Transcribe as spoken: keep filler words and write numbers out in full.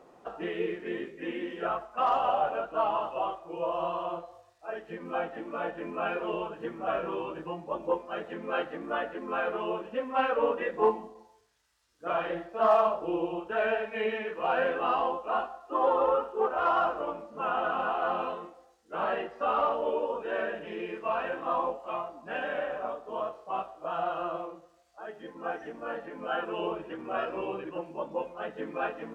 在沙湖的你外老家做出大荣光，在沙湖的你外老家那要做发光。哎，进来进来进来罗，进来罗的蹦蹦蹦，哎，进来进